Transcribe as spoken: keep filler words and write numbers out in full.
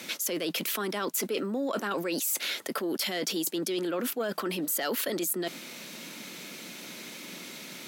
so they could find out a bit more about Reese. The court heard he's been doing a lot of work on himself and is no...